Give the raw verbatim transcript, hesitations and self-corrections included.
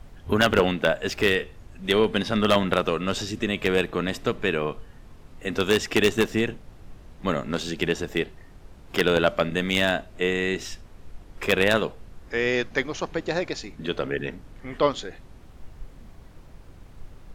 Una pregunta, es que llevo pensándola un rato, no sé si tiene que ver con esto, pero entonces quieres decir, bueno, no sé si quieres decir, que lo de la pandemia es creado. Eh, tengo sospechas de que sí. Yo también, ¿eh? Entonces,